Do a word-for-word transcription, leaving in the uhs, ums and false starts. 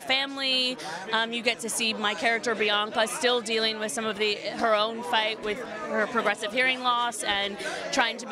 Family, um, you get to see my character Bianca still dealing with some of the her own fight with her progressive hearing loss and trying to